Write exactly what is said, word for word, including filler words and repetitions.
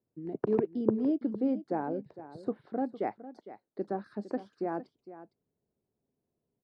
yw'r unig fedal swffragét gyda chysylltiad